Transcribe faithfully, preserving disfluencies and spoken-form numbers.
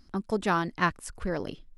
Uncle John acts queerly.